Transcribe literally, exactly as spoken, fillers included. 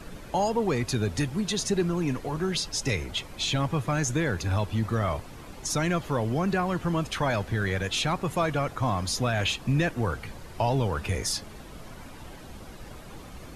all the way to the did we just hit a million orders stage. Shopify's there to help you grow. Sign up for a one dollar per month trial period at shopify.com slash network, all lowercase.